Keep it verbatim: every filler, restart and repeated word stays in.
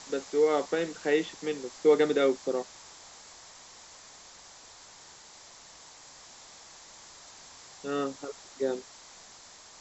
بس هو فاهم خيشت منه، بس هو جامد قوي بصراحه. اه جامد.